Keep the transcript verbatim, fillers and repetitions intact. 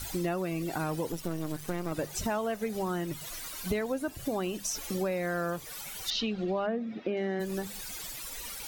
knowing uh, what was going on with Grandma. But tell everyone, there was a point where she was in